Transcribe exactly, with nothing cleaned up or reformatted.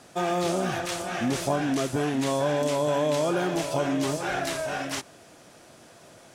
محمد وآل محمد